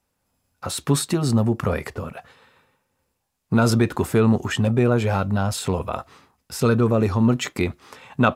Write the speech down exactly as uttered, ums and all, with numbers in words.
A spustil znovu projektor. Na zbytku filmu už nebyla žádná slova. Sledovali ho mlčky. Na